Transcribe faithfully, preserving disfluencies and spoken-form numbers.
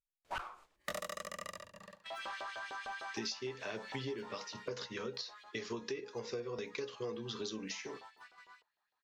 Tessier a appuyé le Parti patriote et voté en faveur des quatre-vingt-douze résolutions.